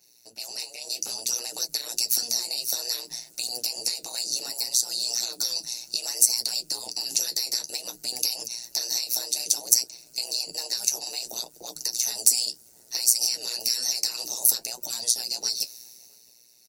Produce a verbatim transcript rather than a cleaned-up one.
表明願意幫助美國打擊芬太尼泛濫，邊境逮捕嘅移民人數已經下降，移民車隊都唔再抵達美墨邊境，但係犯罪組織仍然能夠從美國獲得槍支。喺星期一晚間，喺特朗普發表關稅嘅威脅。